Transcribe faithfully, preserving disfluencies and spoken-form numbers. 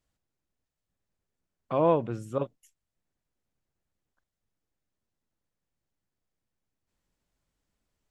اه بالظبط.